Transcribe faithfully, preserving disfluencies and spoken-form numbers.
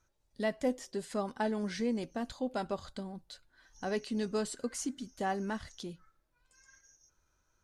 La tête de forme allongée n'est pas trop importante, avec une bosse occipitale marquée.